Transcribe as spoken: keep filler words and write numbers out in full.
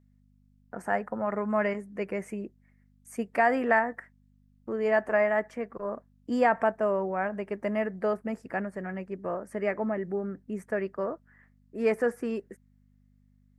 O sea, hay como rumores de que si, si Cadillac pudiera traer a Checo y a Pato O'Ward, de que tener dos mexicanos en un equipo sería como el boom histórico. Y eso sí,